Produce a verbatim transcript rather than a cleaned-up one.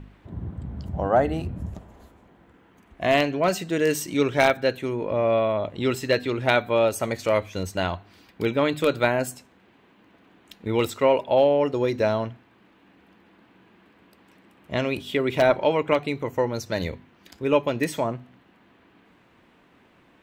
Alrighty. And once you do this, you'll have that you uh, you'll see that you'll have uh, some extra options now. We'll go into advanced. We will scroll all the way down, and we here we have overclocking performance menu. We'll open this one,